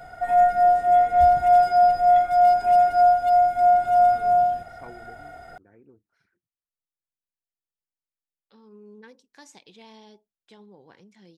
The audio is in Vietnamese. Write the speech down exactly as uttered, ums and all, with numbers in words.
Ừm, nó chỉ có xảy ra trong một khoảng thời